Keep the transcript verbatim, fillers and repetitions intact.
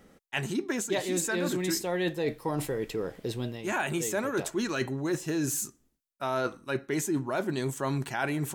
And he basically yeah, he it was, sent it was out when tweet. he started the Korn Ferry tour is when they yeah, and he sent out a tweet like with his uh like basically revenue from caddying